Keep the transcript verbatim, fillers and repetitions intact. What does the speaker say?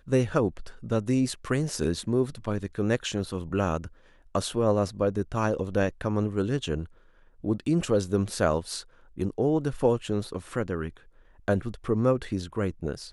They hoped that these princes, moved by the connections of blood, as well as by the tie of their common religion, would interest themselves in all the fortunes of Frederick and would promote his greatness.